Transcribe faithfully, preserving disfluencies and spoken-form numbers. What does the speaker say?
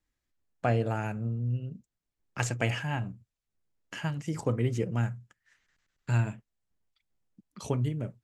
ไปร้านอาจจะไปห้างห้างที่คนไม่ได้เยอะมากอ่าคนที่แบบ